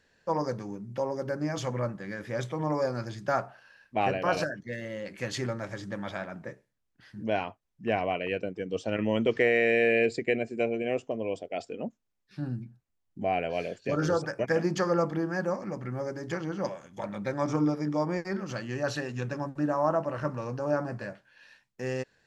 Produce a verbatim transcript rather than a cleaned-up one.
todo lo que tuve, todo lo que tenía sobrante, que decía, esto no lo voy a necesitar. ¿Qué Vale, pasa? vale. Que, que sí lo necesité más adelante. Ya, ya, vale, ya te entiendo. O sea, en el momento que sí que necesitas el dinero es cuando lo sacaste, ¿no? Vale, vale, hostia, Por pues eso está te, te he bueno. dicho que lo primero, lo primero que te he dicho es eso. Cuando tengo el sueldo de cinco mil, o sea, yo ya sé, yo tengo mirado ahora, por ejemplo, dónde voy a meter.